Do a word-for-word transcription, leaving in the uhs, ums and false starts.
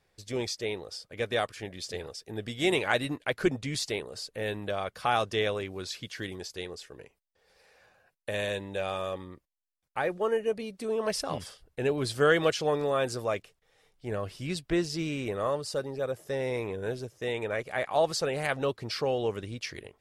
is doing stainless. I got the opportunity to do stainless. In the beginning, I didn't, I couldn't do stainless, and uh, Kyle Daly was heat treating the stainless for me, and um, I wanted to be doing it myself, mm. and it was very much along the lines of like, you know, he's busy, and all of a sudden he's got a thing, and there's a thing, and I, I all of a sudden I have no control over the heat treating.